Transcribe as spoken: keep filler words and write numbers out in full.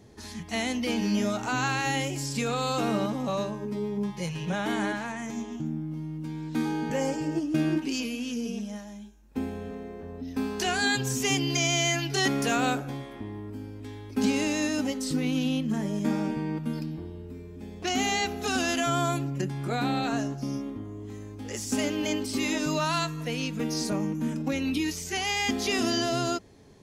And in your eyes you're holding mine, baby. I'm dancing in the dark, you between my arms, barefoot on the grass, listening to our favorite song. When you said you looked